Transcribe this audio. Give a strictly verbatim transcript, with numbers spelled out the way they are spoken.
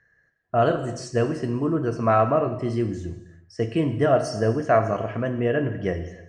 Ɣriɣ di tesdawit n Mulud At Mɛemmer n Tizi Uzzu, sakin ddiɣ ar tesdawit Ɛebderreḥman Mira n Bgayet.